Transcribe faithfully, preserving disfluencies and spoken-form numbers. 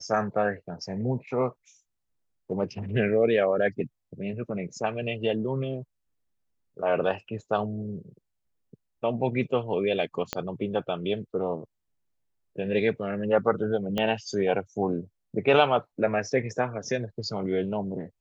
Santa, descansé mucho, cometí un error y ahora que comienzo con exámenes ya el lunes, la verdad es que está un, está un poquito jodida la cosa, no pinta tan bien, pero tendré que ponerme ya a partir de mañana a estudiar full. ¿De qué es la, ma- la maestría que estabas haciendo? Es que se me olvidó el nombre.